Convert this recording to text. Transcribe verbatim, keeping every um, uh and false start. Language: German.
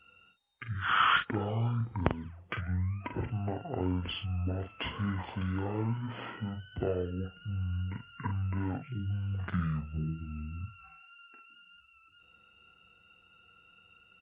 Die Steine dienten als Material für Bauten in der Umgebung.